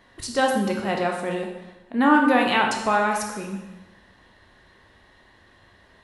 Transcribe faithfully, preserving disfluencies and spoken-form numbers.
But it doesn't, declared Elfrida, and now I'm going out to buy ice cream.